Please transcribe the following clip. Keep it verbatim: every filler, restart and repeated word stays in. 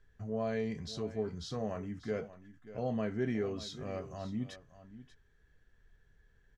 Hawaii, and so forth and so on. You've got all of my videos uh, on YouTube.